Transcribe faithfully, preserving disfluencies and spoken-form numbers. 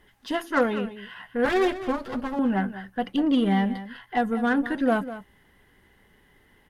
Jeffrey really pulled a boner, but in the end, everyone could love